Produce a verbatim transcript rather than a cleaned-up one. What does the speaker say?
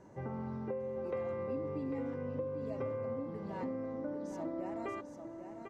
Di dalam mimpinya, ia bertemu dengan saudara-saudara